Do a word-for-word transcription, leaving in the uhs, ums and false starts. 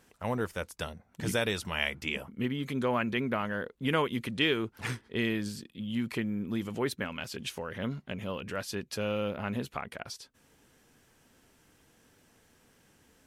I wonder if that's done, because that is my idea. Maybe you can go on Ding Dong, or you know what you could do is you can leave a voicemail message for him, and he'll address it uh, on his podcast.